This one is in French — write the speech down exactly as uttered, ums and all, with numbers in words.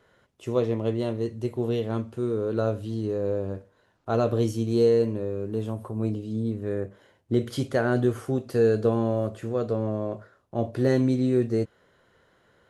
Tu vois, j'aimerais bien vé- découvrir un peu euh, la vie euh, à la brésilienne, euh, les gens comment ils vivent, euh, les petits terrains de foot euh, dans, tu vois, dans, en plein milieu des